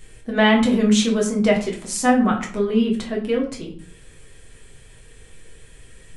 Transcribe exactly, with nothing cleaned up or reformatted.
The man to whom she was indebted for so much believed her guilty.